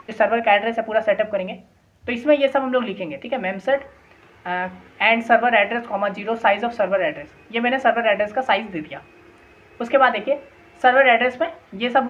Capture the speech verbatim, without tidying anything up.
Server का address है पूरा सेटअप करेंगे, तो इसमें ये सब हम लोग लिखेंगे, ठीक है। मेमसेट and server address comma zero size of server address, ये मैंने सर्वर एड्रेस का साइज़ दे दिया। उसके बाद देखिए सर्वर एड्रेस में ये सब